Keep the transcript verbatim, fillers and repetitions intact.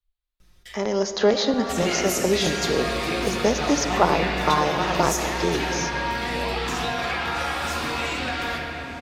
An illustration of Nixon's agency is best described by Fat Gaze.